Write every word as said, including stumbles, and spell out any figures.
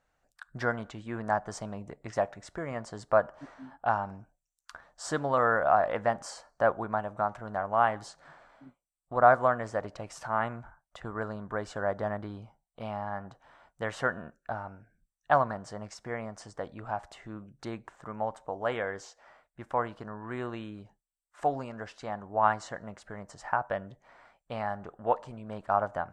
journey to you, not the same exact experiences, but um, similar uh, events that we might have gone through in our lives. What I've learned is that it takes time to really embrace your identity, and there's certain um, elements and experiences that you have to dig through multiple layers before you can really fully understand why certain experiences happened and what can you make out of them.